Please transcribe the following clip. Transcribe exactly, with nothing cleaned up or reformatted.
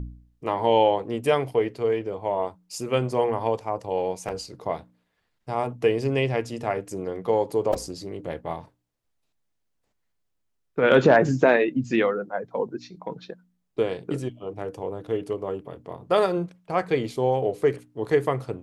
然后你这样回推的话，十分钟，然后他投三十块，他等于是那一台机台只能够做到时薪一百八。对，而且还是在一直有人来投的情况下。对，一直有人来投，才可以做到一百八。当然，他可以说我费，我可以放很